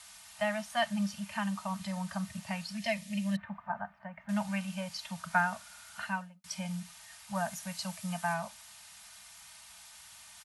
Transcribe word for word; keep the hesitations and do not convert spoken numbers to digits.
there are certain things that you can and can't do on company pages. We don't really want to talk about that today because we're not really here to talk about how LinkedIn works. We're talking about